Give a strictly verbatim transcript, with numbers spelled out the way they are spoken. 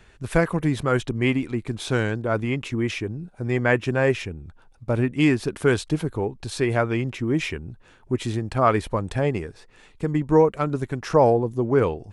The faculties most immediately concerned are the intuition and the imagination, but it is at first difficult to see how the intuition, which is entirely spontaneous, can be brought under the control of the will.